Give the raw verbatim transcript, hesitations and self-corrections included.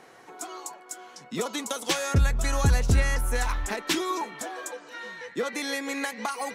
ياضي انت صغير لك كبير ولا شاسع هتشوف ياضي اللي منك باعوا